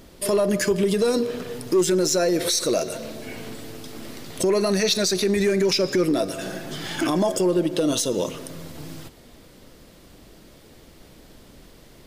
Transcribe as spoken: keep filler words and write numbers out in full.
Falarning ko'pligidan o'zini zaif his qiladi. Qo'lidan hech narsa kelmaydiganga o'xshab ko'rinadi. Ammo qo'lida bitta narsa bor.